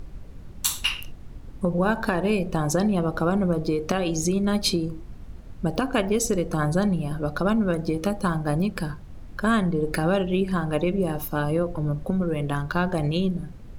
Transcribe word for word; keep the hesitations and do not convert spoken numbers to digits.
Obwakare Tanzania bakaba nibagyeta izina ki? Batakagyesire Tanzania bakaba nibagyeta Tanganyika kandi rikaba riri ihanga ry'ebyafaayo omu rukumi rwenda nkaaga niina.